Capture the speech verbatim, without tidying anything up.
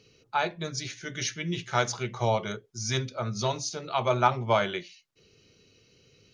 eignen sich für Geschwindigkeitsrekorde, sind ansonsten aber langweilig.